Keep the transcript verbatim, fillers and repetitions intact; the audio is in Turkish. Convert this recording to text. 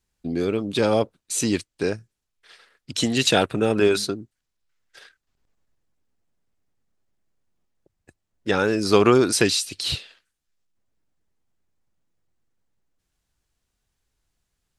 Bilmiyorum. Cevap Siirt'ti. İkinci çarpını alıyorsun. Yani zoru seçtik.